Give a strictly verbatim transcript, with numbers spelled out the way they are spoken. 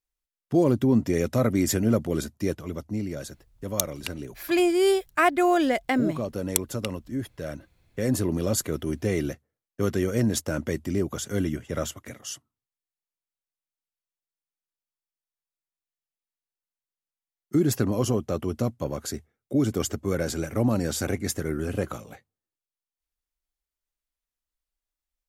Puoli tuntia ja Tarviisen yläpuoliset tiet olivat niljaiset ja vaarallisen liukkaat. Fly adolle emme. Kuukauteen ei ollut satanut yhtään ja ensilumi laskeutui teille, joita jo ennestään peitti liukas öljy- ja rasvakerros. Yhdistelmä osoittautui tappavaksi kuusitoista-pyöräiselle Romaniassa rekisteröidylle rekalle.